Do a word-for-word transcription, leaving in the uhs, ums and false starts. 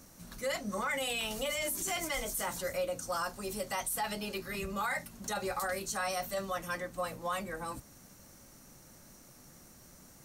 Good morning. It is ten minutes after eight o'clock. We've hit that seventy degree mark. W R H I F M one hundred point one, your home